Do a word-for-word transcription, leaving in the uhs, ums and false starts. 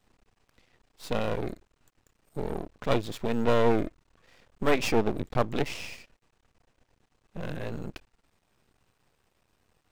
So we'll close this window, make sure that we publish, and